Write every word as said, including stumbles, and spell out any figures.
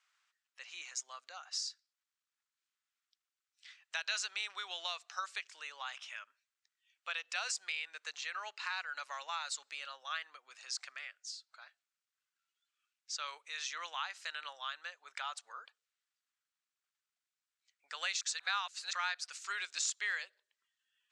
that he has loved us. That doesn't mean we will love perfectly like him, but it does mean that the general pattern of our lives will be in alignment with his commands, okay? So is your life in an alignment with God's word? Galatians describes the fruit of the Spirit